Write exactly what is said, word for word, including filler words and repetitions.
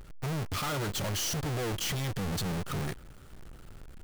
Pirates are Super Bowl champions in their career.